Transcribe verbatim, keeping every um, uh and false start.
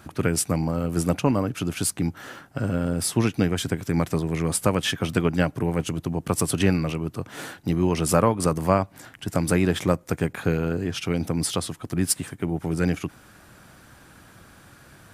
która jest nam wyznaczona, no i przede wszystkim e, służyć, no i właśnie tak jak tutaj Marta zauważyła, stawać się każdego dnia, próbować, żeby to była praca codzienna, żeby to nie było, że za rok, za dwa, czy tam za ileś lat, tak jak e, jeszcze pamiętam z czasów katolickich, takie było powiedzenie wśród